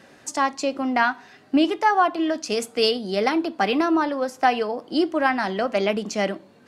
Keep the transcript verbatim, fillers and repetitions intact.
Start చేయకుండా మిగతా వాటిల్లో చేస్తే ఎలాంటి పరిణామాలు వస్తాయో ఈ పురాణాల్లో వెల్లడించారు.